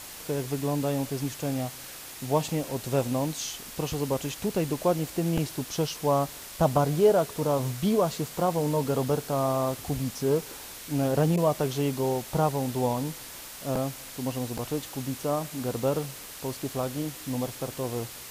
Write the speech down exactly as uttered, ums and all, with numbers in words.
to jak wyglądają te zniszczenia właśnie od wewnątrz. Proszę zobaczyć, tutaj dokładnie w tym miejscu przeszła ta bariera, która wbiła się w prawą nogę Roberta Kubicy, raniła także jego prawą dłoń. Tu możemy zobaczyć Kubica, Gerber, polskie flagi, numer startowy